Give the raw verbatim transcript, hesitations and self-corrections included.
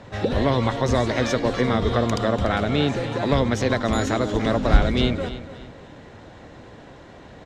اللهم احفظها بحفظك واكرمها بكرمك يا رب العالمين. اللهم اسعدك كما اسعدتهم يا رب العالمين.